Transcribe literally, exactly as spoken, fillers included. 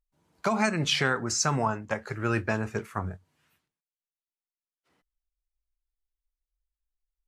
Go ahead and share it with someone that could really benefit from it.